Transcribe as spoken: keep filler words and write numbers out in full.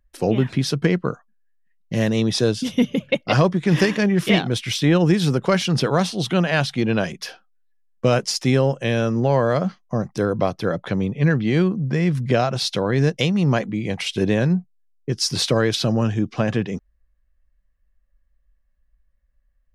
folded yeah. piece of paper. And Amy says, I hope you can think on your feet, yeah. Mister Steele. These are the questions that Russell's going to ask you tonight. But Steele and Laura aren't there about their upcoming interview. They've got a story that Amy might be interested in. It's the story of someone who planted